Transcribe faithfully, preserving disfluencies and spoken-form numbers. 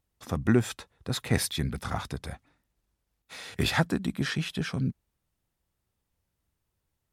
verblüfft das Kästchen betrachtete. Ich hatte die Geschichte schon